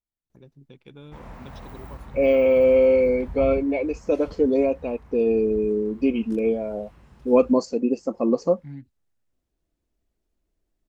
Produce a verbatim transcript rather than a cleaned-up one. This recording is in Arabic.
حاجات انت كده ما عندكش تجربة فيها؟ آه جا- لا لسه داخل اللي هي بتاعت آه، ديبي اللي هي رواد مصر دي لسه مخلصها. مم.